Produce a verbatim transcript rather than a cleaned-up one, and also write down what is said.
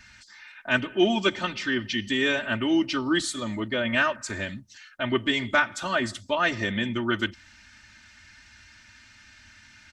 And all the country of Judea and all Jerusalem were going out to him and were being baptized by him in the river.